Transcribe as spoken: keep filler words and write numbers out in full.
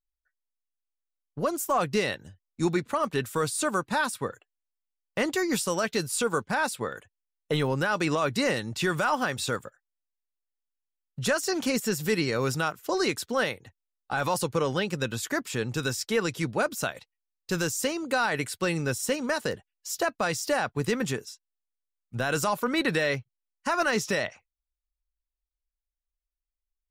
Once logged in, you will be prompted for a server password. Enter your selected server password, and you will now be logged in to your Valheim server. Just in case this video is not fully explained, I have also put a link in the description to the ScalaCube website to the same guide explaining the same method step by step with images. That is all from me today. Have a nice day.